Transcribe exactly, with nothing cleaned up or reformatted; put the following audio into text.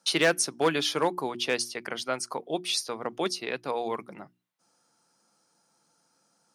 поощряться более широкое участие гражданского общества в работе этого органа.